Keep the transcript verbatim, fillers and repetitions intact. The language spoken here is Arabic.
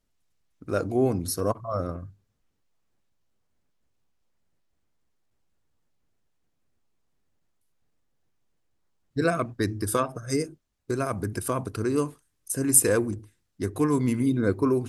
لا جون بصراحة. بيلعب بالدفاع صحيح، بيلعب بالدفاع بطريقة سلسة قوي، ياكلهم يمين وياكلهم